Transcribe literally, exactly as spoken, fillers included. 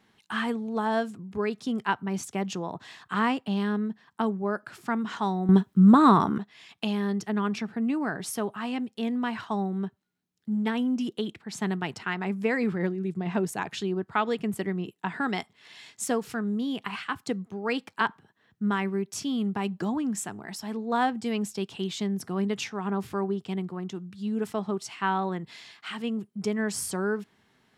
I love breaking up my schedule. I am a work from home mom and an entrepreneur. So I am in my home ninety-eight percent of my time. I very rarely leave my house, actually. You would probably consider me a hermit. So for me, I have to break up my routine by going somewhere. So I love doing staycations, going to Toronto for a weekend and going to a beautiful hotel and having dinner served